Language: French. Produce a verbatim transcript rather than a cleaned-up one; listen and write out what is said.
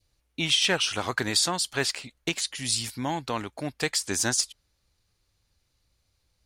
Il cherche la reconnaissance presque exclusivement dans le contexte des institutions.